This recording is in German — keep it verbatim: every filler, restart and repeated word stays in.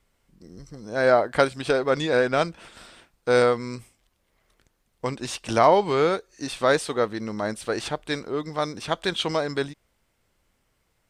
Ja, ja, kann ich mich ja über nie erinnern. Ähm, und ich glaube, ich weiß sogar, wen du meinst, weil ich habe den irgendwann, ich habe den schon mal in Berlin.